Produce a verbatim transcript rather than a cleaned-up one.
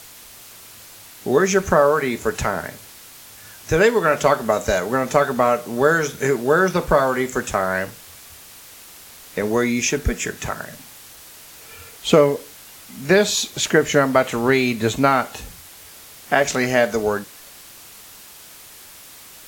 Where's your priority for time? Today we're going to talk about that. We're going to talk about where's where's the priority for time and where you should put your time. So this scripture I'm about to read does not actually have the word